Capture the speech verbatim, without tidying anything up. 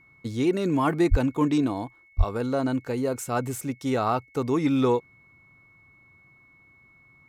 ಏನೇನ್ ಮಾಡ್ಬೇಕ್ ಅನ್ಕೊಂಡಿನೋ ಅವೆಲ್ಲಾ ನನ್ ಕೈಯಾಗ್ ಸಾಧಸ್ಲಿಕ್ಕಿ ಆಗ್ತದೋ ಇಲ್ಲೊ.